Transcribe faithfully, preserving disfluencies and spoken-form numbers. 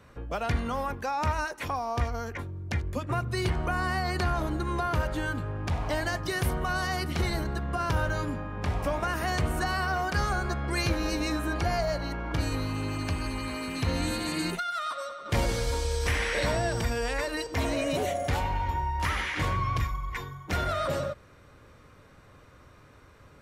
but I know I got heart. Put my feet right on the margin, and I just might hit the bottom. Throw my hands out on the breeze and let it be. Yeah, let it be.